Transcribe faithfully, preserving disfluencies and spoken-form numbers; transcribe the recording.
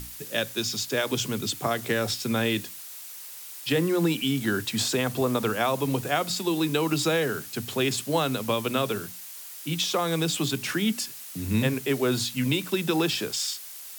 at this establishment, this podcast tonight, genuinely eager to sample another album with absolutely no desire to place one above another. Each song on this was a treat, mm-hmm. and it was uniquely delicious.